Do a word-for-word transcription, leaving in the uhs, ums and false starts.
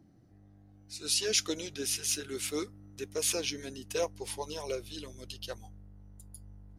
Ce siège connut des cessez-le-feu, des passages humanitaires pour fournir la ville en médicaments.